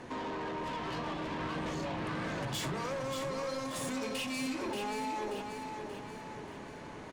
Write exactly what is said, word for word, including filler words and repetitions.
Trust through the keyhole.